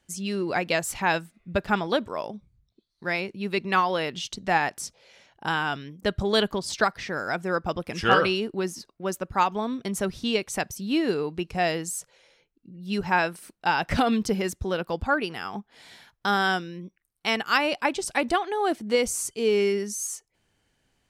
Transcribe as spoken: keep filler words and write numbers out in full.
You, I guess, have become a liberal, right? You've acknowledged that um, the political structure of the Republican sure. Party was was the problem. And so he accepts you because you have uh, come to his political party now. Um, and I, I just, I don't know if this is